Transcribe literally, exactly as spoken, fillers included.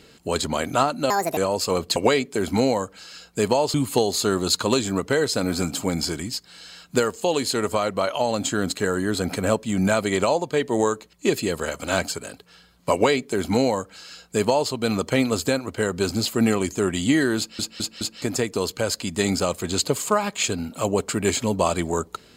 What you might not know is that they also have to wait. There's more. They've also two full-service collision repair centers in the Twin Cities. They're fully certified by all insurance carriers and can help you navigate all the paperwork if you ever have an accident. But wait, there's more. They've also been in the paintless dent repair business for nearly thirty years. Can take those pesky dings out for just a fraction of what traditional bodywork